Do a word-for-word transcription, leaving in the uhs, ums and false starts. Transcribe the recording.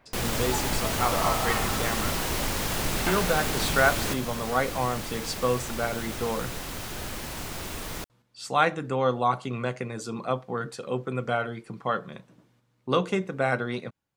and the basics on how to operate the camera. Peel back the strap sleeve on the right arm to expose the battery door. Slide the door locking mechanism upward to open the battery compartment. Locate the battery and